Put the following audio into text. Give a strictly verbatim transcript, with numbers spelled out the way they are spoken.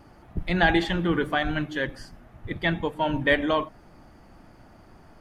In addition to refinement checks, it can perform deadlock